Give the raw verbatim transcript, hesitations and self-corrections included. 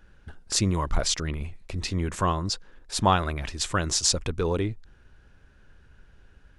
Signor Pastrini, continued Franz, smiling at his friend's susceptibility.